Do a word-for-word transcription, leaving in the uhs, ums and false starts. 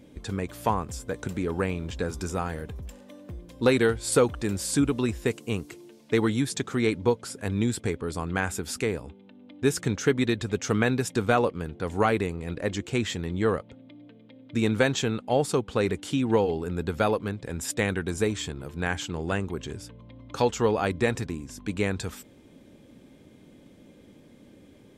to make fonts that could be arranged as desired. Later, soaked in suitably thick ink, they were used to create books and newspapers on massive scale. This contributed to the tremendous development of writing and education in Europe. The invention also played a key role in the development and standardization of national languages. Cultural identities began to